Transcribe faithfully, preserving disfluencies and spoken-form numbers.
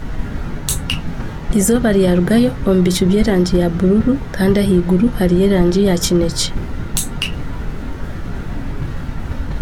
Izooba ryarugayo omu bicu by'erangi ya bururu kandi ahaiguru hariyo erangi ya kinekye.